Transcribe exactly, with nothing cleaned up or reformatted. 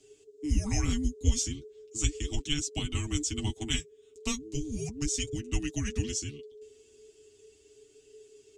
মোৰ ল'ৰাই মোক কৈছিল যে শেহতীয়া স্পাইডাৰমেন চিনেমাখনে তাক বহুত বেছি উদ্যমী কৰি তুলিছিল।